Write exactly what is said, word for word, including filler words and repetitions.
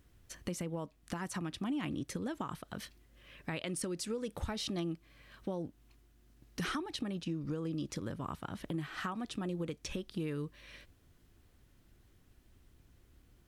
They say, well, that's how much money I need to live off of, right? And so it's really questioning, well, how much money do you really need to live off of? And how much money would it take you